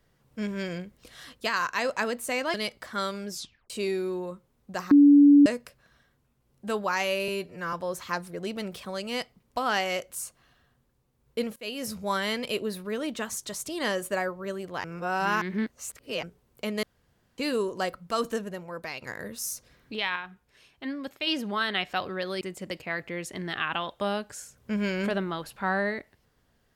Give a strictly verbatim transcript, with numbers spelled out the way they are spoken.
Mm-hmm. Yeah, I, I would say, like, when it comes to the the Y A novels have really been killing it, but in phase one, it was really just Justina's that I really liked. Mm-hmm. And then two, like, both of them were bangers. Yeah. And with phase one, I felt really related to the characters in the adult books mm-hmm. for the most part.